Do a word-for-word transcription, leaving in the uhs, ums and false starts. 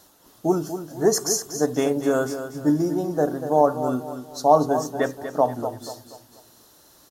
Wolf risks the dangers believing the reward will solve his debt problems.